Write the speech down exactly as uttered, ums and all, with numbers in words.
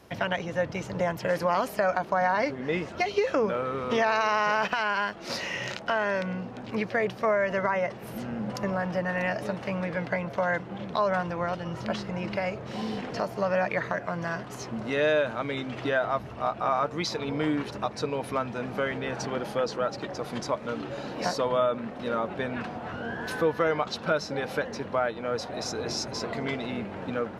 I found out he's a decent dancer as well, so F Y I. Me? Yeah, you. No. Yeah. um, you prayed for the riots in London, and I know that's something we've been praying for all around the world, and especially in the U K. Tell us a little bit about your heart on that. Yeah, I mean, yeah, I've, I, I'd recently moved up to North London, very near to where the first riots kicked off in Tottenham. Yeah. So, um, you know, I've been feel very much personally affected by it. You know, it's, it's, it's, it's a community, you know,